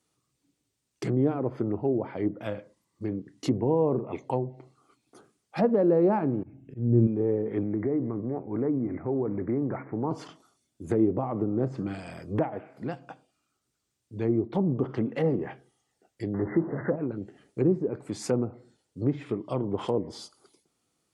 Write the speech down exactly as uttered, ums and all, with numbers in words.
كان يعرف إن هو هيبقى من كبار القوم. هذا لا يعني إن اللي جاي مجموع قليل هو اللي بينجح في مصر زي بعض الناس ما ادعت، لا، ده يطبق الآية إن فيك فعلا رزقك في السماء مش في الأرض خالص.